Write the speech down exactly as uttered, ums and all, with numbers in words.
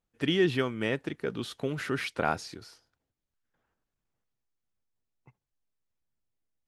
Tria geométrica dos conchostráceos.